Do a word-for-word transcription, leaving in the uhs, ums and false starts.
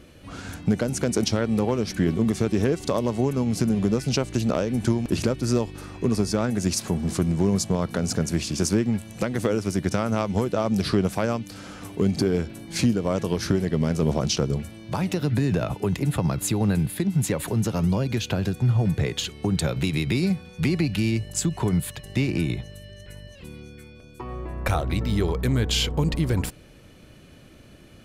eine ganz, ganz entscheidende Rolle spielen. Ungefähr die Hälfte aller Wohnungen sind im genossenschaftlichen Eigentum. Ich glaube, das ist auch unter sozialen Gesichtspunkten für den Wohnungsmarkt ganz, ganz wichtig. Deswegen danke für alles, was Sie getan haben. Heute Abend eine schöne Feier und äh, viele weitere schöne gemeinsame Veranstaltungen. Weitere Bilder und Informationen finden Sie auf unserer neu gestalteten Homepage unter w w w punkt w b g zukunft punkt de. K-Video Image und Event.